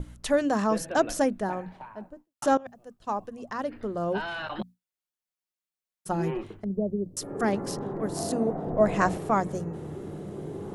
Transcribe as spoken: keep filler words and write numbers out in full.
turn the house upside down and put the cellar at the top and the attic below. And whether it's Frank's or Sue or half farthing.